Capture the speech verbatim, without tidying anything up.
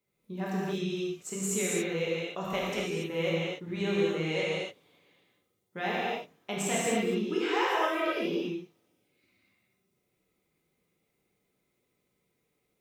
You have to be sincere with it, authentic with it, real with it, right? And secondly, we have already.